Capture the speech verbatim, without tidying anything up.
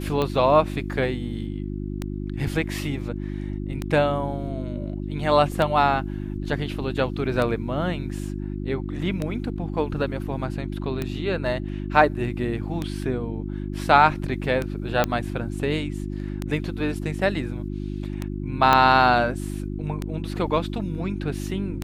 filosófica e reflexiva. Então, em relação a... Já que a gente falou de autores alemães, eu li muito por conta da minha formação em psicologia, né? Heidegger, Husserl, Sartre, que é já mais francês, dentro do existencialismo. Mas um, um dos que eu gosto muito, assim,